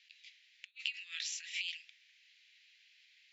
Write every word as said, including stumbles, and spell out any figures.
боги марса фильм